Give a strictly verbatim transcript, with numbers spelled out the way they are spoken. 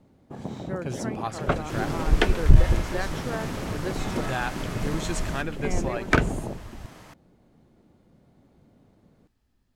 Because it's impossible to track. On either that track or this track. That. It was just kind of this, and like...